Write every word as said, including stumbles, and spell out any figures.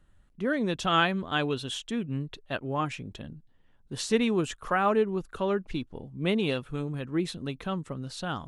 During the time I was a student at Washington, the city was crowded with colored people, many of whom had recently come from the South.